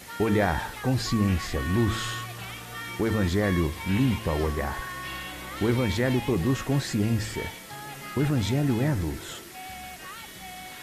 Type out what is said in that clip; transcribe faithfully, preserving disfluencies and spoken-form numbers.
Olhar, consciência, luz. O Evangelho limpa o olhar. O Evangelho produz consciência. O Evangelho é luz.